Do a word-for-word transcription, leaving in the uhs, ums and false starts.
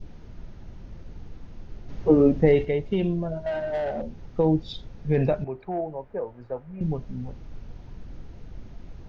Ừ, thì cái phim ờ, câu ch- huyền thoại mùa thu nó kiểu giống như một một